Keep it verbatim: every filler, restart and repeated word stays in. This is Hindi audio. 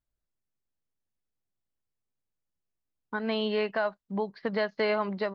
हाँ नहीं, ये का बुक्स जैसे हम जब